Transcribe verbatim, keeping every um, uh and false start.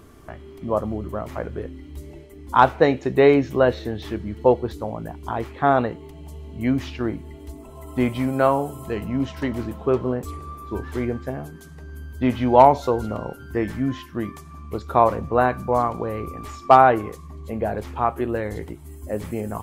You ought to move around quite a bit. I think today's lesson should be focused on the iconic U Street. Did you know that U Street was equivalent to a freedom town? Did you also know that U Street was called a Black Broadway inspired and got its popularity as being a